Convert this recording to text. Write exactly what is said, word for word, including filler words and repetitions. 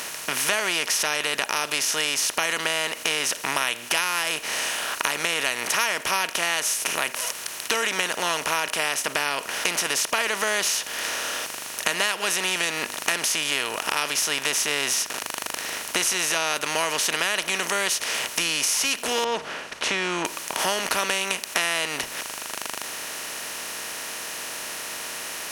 Very excited. Obviously, Spider-Man is my guy. I made an entire podcast, like thirty minute long podcast about Into the Spider-Verse, and that wasn't even M C U. Obviously, this is this is uh, the Marvel Cinematic Universe, the sequel to Homecoming, and